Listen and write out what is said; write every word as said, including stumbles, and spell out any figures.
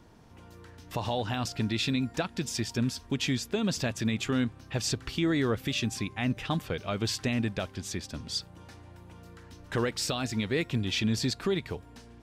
For whole house conditioning, ducted systems, which use thermostats in each room, have superior efficiency and comfort over standard ducted systems. Correct sizing of air conditioners is critical.